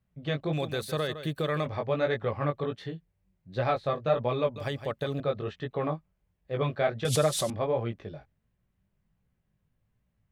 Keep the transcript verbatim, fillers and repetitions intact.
ଆଜ୍ଞାକୁ ମୁଁ ଦେଶର ଏକୀକରଣ ଭାବନାରେ ଗ୍ରହଣ କରୁଛି, ଯାହା ସର୍ଦ୍ଦାର ବଲ୍ଲଭଭାଇ ପଟେଲଙ୍କ ଦୃଷ୍ଟିକୋଣ ଏବଂ କାର୍ଯ୍ୟ ଦ୍ୱାରା ସମ୍ଭବ ହୋଇଥିଲା ।